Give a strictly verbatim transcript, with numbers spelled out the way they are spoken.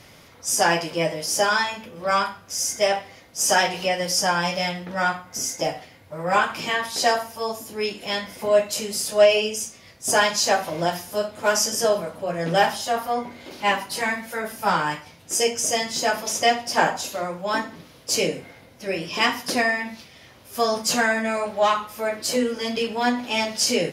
Side together, side, rock, step, side together, side, and rock, step. Rock, half shuffle, three and four, two sways. Side shuffle, left foot crosses over, quarter left shuffle, half turn for five. Six and shuffle, step, touch for one, two, three. Half turn, full turn or walk for two, Lindy, one and two.